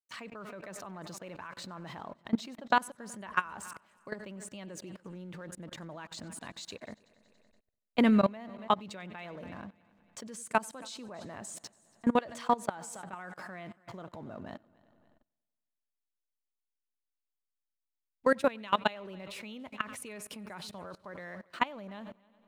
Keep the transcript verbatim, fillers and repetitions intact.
hyper-focused on legislative action on the Hill, and she's the best person to ask where things stand as we careen towards midterm elections next year. In a moment, I'll be joined by Elena to discuss what she witnessed and what it tells us about our current political moment. We're joined now by Elena Treen, Axios congressional reporter. Hi, Elena.